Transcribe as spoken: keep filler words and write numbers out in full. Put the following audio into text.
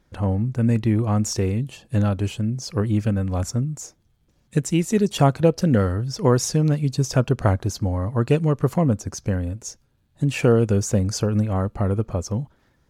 at home than they do on stage, in auditions, or even in lessons. It's easy to chalk it up to nerves or assume that you just have to practice more or get more performance experience. And sure, those things certainly are part of the puzzle.